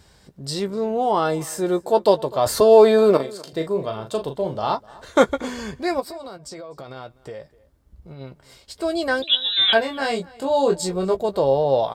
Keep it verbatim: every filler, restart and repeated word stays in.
自分を愛することとかそういうのに尽きていくんかな。ちょっと飛んだでもそうなん違うかなって。うん、人に何かされないと自分のことを